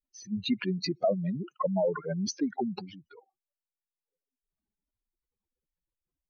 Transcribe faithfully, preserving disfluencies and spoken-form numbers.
S'erigí principalment com a organista i compositor.